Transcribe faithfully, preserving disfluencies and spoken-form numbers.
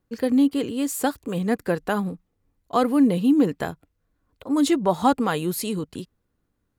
کرنے کے لیے سخت محنت کرتا ہوں اور وہ نہیں ملتا تو مجھے بہت مایوسی ہوتی۔